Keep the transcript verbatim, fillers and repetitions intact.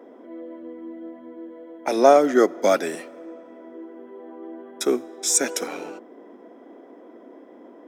Allow your body to settle.